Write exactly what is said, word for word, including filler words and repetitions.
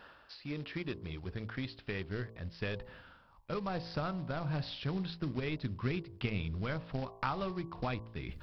He entreated me with increased favor, and said, O my son, thou hast shown us the way to great gain, wherefore Allah requite thee.